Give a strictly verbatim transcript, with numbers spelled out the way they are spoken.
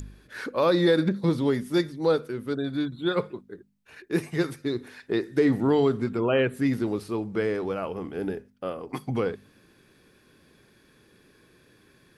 All you had to do was wait six months and finish this show. Because it, it, they ruined it. The last season was so bad without him in it. Um, but